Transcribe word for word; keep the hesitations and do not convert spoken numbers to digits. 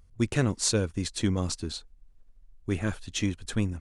We cannot serve these two masters. We have to choose between them.